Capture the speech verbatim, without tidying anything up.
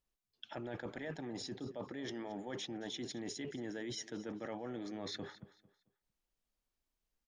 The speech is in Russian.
Однако при этом Институт по-прежнему в очень значительной степени зависит от добровольных взносов.